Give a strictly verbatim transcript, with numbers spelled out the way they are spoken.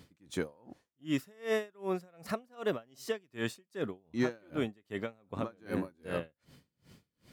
얘기죠. 이 새로운 사랑 삼, 사월에 많이 시작이 돼요, 실제로. 예. 학교도 이제 개강하고 하면. 맞아요, 맞아요. 네.